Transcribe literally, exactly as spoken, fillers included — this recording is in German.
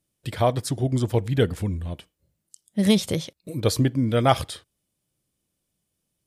die Karte zu gucken sofort wiedergefunden hat. Richtig. Und das mitten in der Nacht.